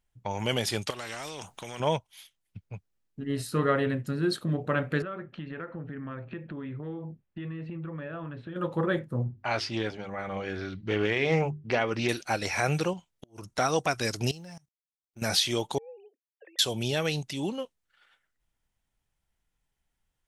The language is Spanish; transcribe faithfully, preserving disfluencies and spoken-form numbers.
Hombre, me siento halagado, ¿cómo no? Listo, Gabriel. Entonces, como para empezar, quisiera confirmar que tu hijo tiene síndrome de Down. ¿Estoy en lo correcto? Así es, mi hermano. El bebé Gabriel Alejandro Hurtado Paternina nació con trisomía veintiuno.